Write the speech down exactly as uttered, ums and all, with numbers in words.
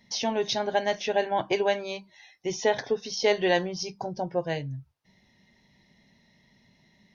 le tiendra naturellement éloigné des cercles officiels de la musique contemporaine.